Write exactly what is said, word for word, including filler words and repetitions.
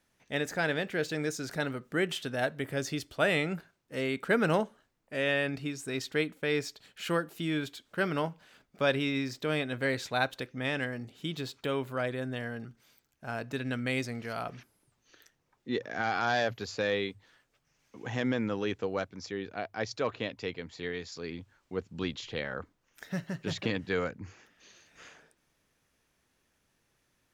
And it's kind of interesting. This is kind of a bridge to that because he's playing a criminal, and he's a straight-faced, short-fused criminal, but he's doing it in a very slapstick manner, and he just dove right in there and uh, did an amazing job. Yeah, I have to say, him in the Lethal Weapon series, I, I still can't take him seriously with bleached hair. Just can't do it.